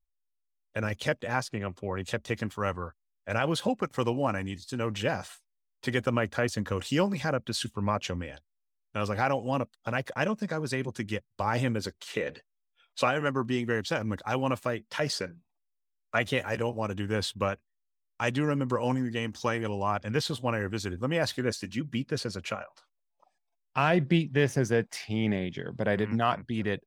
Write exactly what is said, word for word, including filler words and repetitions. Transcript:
And I kept asking him for it. He kept taking forever. And I was hoping for the one. I needed to know Jeff to get the Mike Tyson coat. He only had up to Super Macho Man. And I was like, I don't want to, and I, I don't think I was able to get by him as a kid. So I remember being very upset. I'm like, I want to fight Tyson. I can't, I don't want to do this, but I do remember owning the game, playing it a lot. And this was one I revisited. Let me ask you this. Did you beat this as a child? I beat this as a teenager, but I did mm-hmm. not beat it